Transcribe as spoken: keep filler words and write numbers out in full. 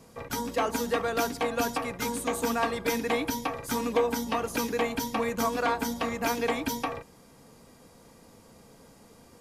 चाल सुजाबे लचकी लचकी दिखसु सोनाली बेंद्री सुन गो मोर सुंदरी मुई धंगरा तुई धांगरी।